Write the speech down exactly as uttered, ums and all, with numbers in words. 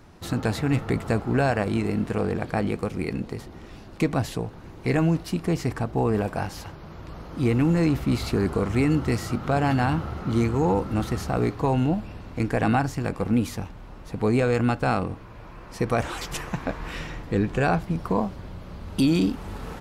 Presentación espectacular ahí dentro de la calle Corrientes. ¿Qué pasó? Era muy chica y se escapó de la casa. Y en un edificio de Corrientes y Paraná llegó, no se sabe cómo, encaramarse la cornisa. Se podía haber matado. Se paró el tráfico y